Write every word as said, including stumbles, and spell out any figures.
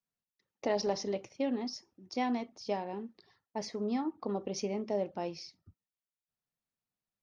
Tras las elecciones, Janet Jagan asumió como presidenta del país.